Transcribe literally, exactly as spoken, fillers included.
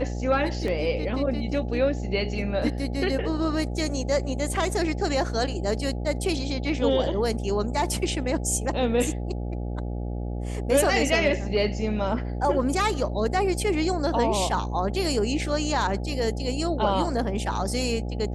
洗完水，然后你就不用洗洁精了。对对对对，不不不，就你的你的猜测是特别合理的，就但确实是这是我的问题，嗯、我们家确实没有洗碗机。嗯、没没错，那你家有洗洁精吗？呃，我们家有，但是确实用的很少。哦、这个有一说一啊，这个这个因为我用的很少，哦、所以这个。